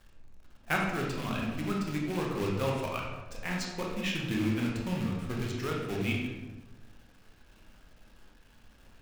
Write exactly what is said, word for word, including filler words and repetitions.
After a time, he went to the oracle at Delphi to ask what he should do in atonement for his dreadful deed.